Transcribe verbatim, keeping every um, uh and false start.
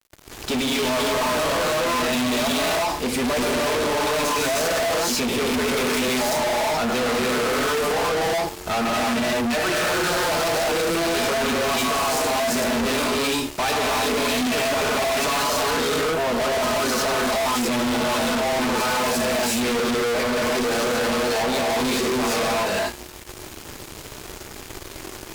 giving you our and if you'd like to know more, you can feel free to give me a call. I'm there affordable. Um, and every person will help that with me. By the way, when you get or like one hundred dollars on one house next year, all you need to do is about that.